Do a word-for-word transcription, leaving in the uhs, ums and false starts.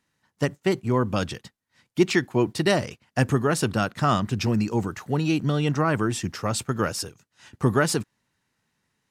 that fit your budget. Get your quote today at Progressive dot com to join the over twenty-eight million drivers who trust Progressive. Progressive.